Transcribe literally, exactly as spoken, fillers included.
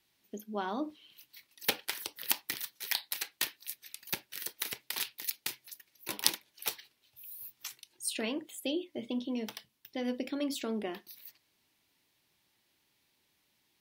as well. Strength, see? They're thinking of, they're becoming stronger.